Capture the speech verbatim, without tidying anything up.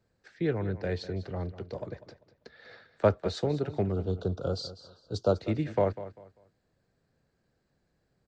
vierhonderdduisend rand betaal het. Wat besonder kommerwekkend is, is dat hierdie vaart